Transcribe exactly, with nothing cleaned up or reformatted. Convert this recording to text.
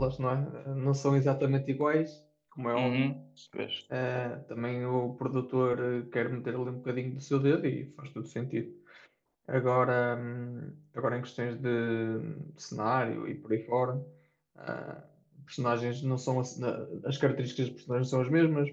não é? Não são exatamente iguais, como é óbvio. Uhum. Uh, também o produtor quer meter ali um bocadinho do seu dedo e faz todo sentido. Agora, agora em questões de cenário e por aí fora, uh, personagens não são as, as características dos personagens são as mesmas,